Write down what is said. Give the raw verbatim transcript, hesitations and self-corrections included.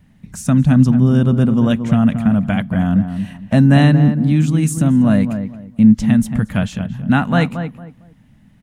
sometimes a little bit of electronic kind of background, and then usually some like intense percussion. Not like